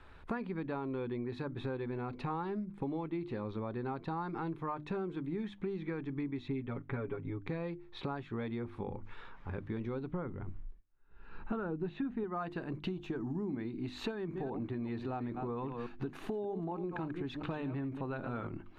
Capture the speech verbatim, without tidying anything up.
Thank you for downloading this episode of In Our Time. For more details about In Our Time and for our terms of use, please go to bbc.co.uk slash radio 4. I hope you enjoy the programme. Hello, the Sufi writer and teacher Rumi is so important in the Islamic world that four modern countries claim him for their own.